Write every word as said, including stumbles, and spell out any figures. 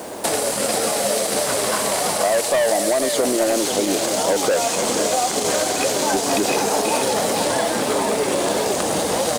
That's all. I'm one is for me and one is for you. Okay.